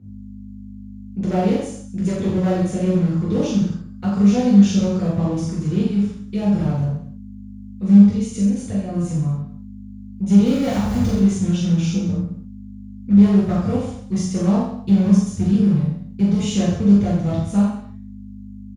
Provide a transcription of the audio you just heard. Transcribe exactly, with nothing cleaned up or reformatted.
Дворец, где пребывали царевна и художник, окружали неширокая полоска деревьев и ограда. Внутри стены стояла зима. Деревья окутывали снежные шубы. Белый покров устилал и мост с перилами, идущий откуда-то от дворца,